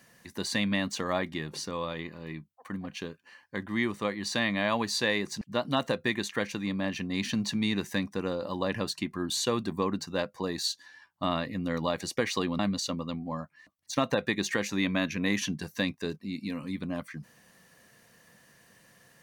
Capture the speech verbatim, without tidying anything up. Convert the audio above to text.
the same answer I give. So I, I pretty much uh, agree with what you're saying. I always say it's not, not that big a stretch of the imagination to me to think that a, a lighthouse keeper is so devoted to that place uh, in their life, especially when I'm as some of them were. It's not that big a stretch of the imagination to think that, you know, even after